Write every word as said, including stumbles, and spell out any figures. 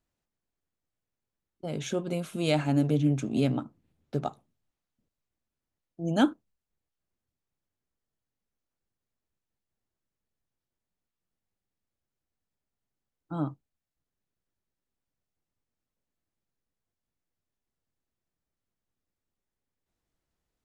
对，说不定副业还能变成主业嘛，对吧？你呢？嗯，